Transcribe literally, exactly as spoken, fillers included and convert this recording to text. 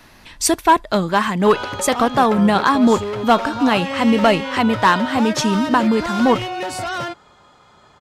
Xuất phát ở ga Hà Nội sẽ có tàu N A một vào các ngày hai mươi bảy, hai mươi tám, hai mươi chín, ba mươi tháng một.